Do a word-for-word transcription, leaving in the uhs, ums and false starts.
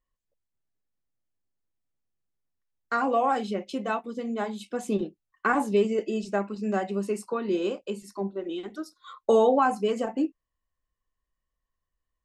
A loja te dá a oportunidade, tipo assim, às vezes ele te dá a oportunidade de você escolher esses complementos, ou às vezes já tem